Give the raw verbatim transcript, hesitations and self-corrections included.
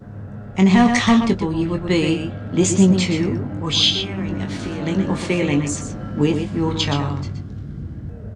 and how comfortable you would be listening to or sharing a feeling or feelings with your child.